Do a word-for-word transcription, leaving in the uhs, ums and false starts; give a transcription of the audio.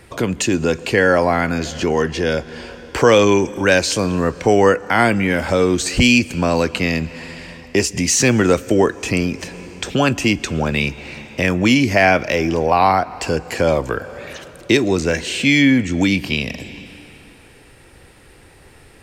Welcome to the Carolinas, Georgia Pro Wrestling Report. I'm your host, Heath Mulliken. It's December the fourteenth, twenty twenty, and we have a lot to cover. It was a huge weekend.